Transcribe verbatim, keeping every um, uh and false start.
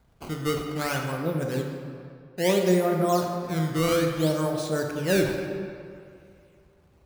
to this time are limited, or they are not in very general circulation.